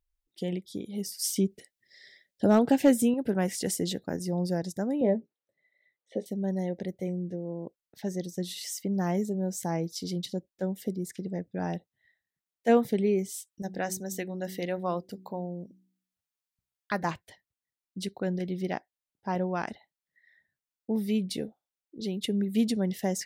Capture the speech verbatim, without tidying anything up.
aquele que ressuscita, tomar um cafezinho, por mais que já seja quase onze horas da manhã. Essa semana eu pretendo fazer os ajustes finais do meu site. Gente, eu tô tão feliz que ele vai pro ar. Tão feliz. Na próxima segunda-feira eu volto com a data de quando ele virá para o ar. O vídeo, gente, o vídeo manifesto